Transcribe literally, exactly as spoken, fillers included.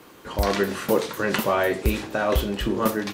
Carbon footprint by eight thousand two hundred